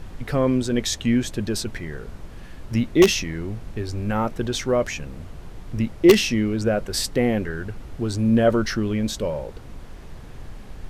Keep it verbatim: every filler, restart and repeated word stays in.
becomes an excuse to disappear. The issue is not the disruption. The issue is that the standard was never truly installed.